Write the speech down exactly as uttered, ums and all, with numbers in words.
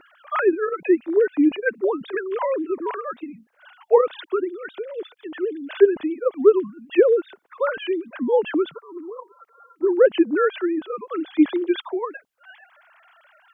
Either taking refuge at once in the arms of our team, or of splitting ourselves into an infinity of little, jealous, clashing, tumultuous commonwealths, the wretched nurseries of unceasing discord.